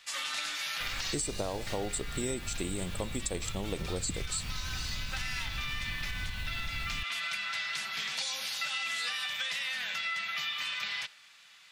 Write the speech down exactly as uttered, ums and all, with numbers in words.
Isabelle holds a P H D in computational linguistics.